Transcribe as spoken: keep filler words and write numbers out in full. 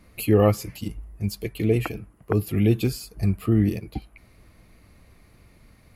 curiosity and speculation, both religious and prurient.